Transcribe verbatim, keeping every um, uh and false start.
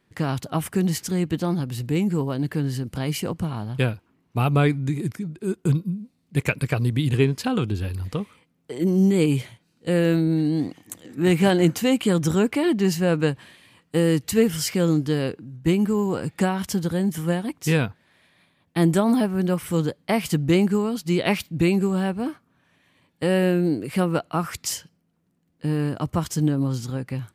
kaart af kunnen strepen, dan hebben ze bingo en dan kunnen ze een prijsje ophalen. Ja, maar, maar een, dat, kan, dat kan niet bij iedereen hetzelfde zijn dan, toch? Nee. Um, we gaan in twee keer drukken, dus we hebben uh, twee verschillende bingo-kaarten erin verwerkt. Ja. En dan hebben we nog voor de echte bingo'ers, die echt bingo hebben, um, gaan we acht uh, aparte nummers drukken.